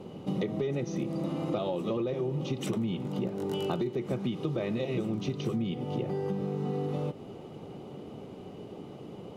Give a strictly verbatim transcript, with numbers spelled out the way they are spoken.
Ebbene sì, Paolo è un ciccio minchia. Avete capito bene, è un ciccio minchia.